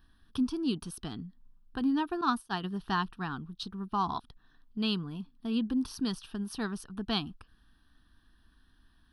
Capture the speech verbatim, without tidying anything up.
continued to spin, but he never lost sight of the fact round which it revolved, namely, that he had been dismissed from the service of the bank.